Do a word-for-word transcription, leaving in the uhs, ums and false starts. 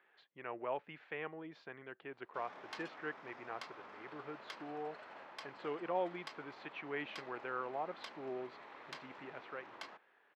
you know, wealthy families sending their kids across the district, maybe not to the neighborhood school. And so it all leads to this situation where there are a lot of schools in D P S right now